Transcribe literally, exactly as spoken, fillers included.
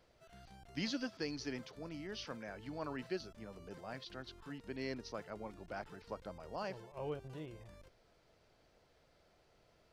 These are the things that in twenty years from now, you want to revisit. You know, the midlife starts creeping in. It's like, I want to go back and reflect on my life. Oh, O M D.